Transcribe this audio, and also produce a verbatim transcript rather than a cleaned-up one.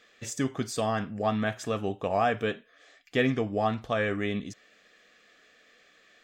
They still could sign one max level guy, but getting the one player in is